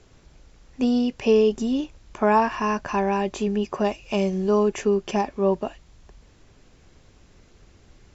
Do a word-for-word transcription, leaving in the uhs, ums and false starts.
Lee Peh Gee Prabhakara Jimmy Quek and Loh Choo Kiat Robert